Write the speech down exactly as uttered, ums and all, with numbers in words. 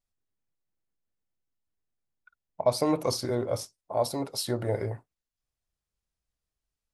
عاصمة أسي... أس... عاصمة أثيوبيا إيه؟